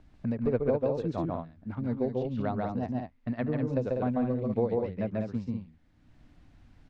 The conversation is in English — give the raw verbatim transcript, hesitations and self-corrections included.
And they put a velvet suit on him, and hung a gold chain around his neck, and everyone said to find a young boy they'd never seen.